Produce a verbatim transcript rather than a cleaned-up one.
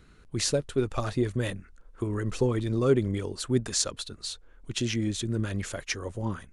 We slept with a party of men who were employed in loading mules with this substance, which is used in the manufacture of wine.